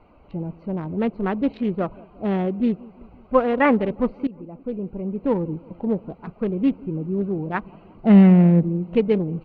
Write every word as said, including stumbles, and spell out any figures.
nazionale, ma insomma ha deciso eh, di rendere possibile a quegli imprenditori o comunque a quelle vittime di usura eh, che denunciano